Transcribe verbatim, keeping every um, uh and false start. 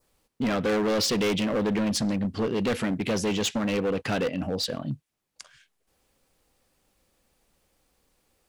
you know, they're a real estate agent or they're doing something completely different because they just weren't able to cut it in wholesaling.